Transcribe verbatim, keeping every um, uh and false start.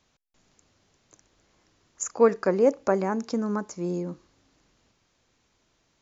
сколько лет полянкину матвею